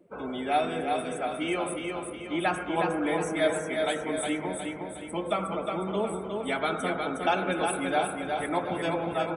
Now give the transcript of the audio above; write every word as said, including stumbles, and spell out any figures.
oportunidades, los desafíos y las turbulencias que trae consigo son tan profundos y avanzan con tal velocidad que no podemos dar